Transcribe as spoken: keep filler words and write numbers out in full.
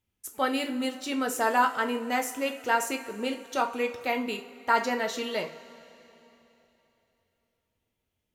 पनीर मिरची मसाला आनी Nestle classic milk chocolate candy ताजें नाशिल्ले.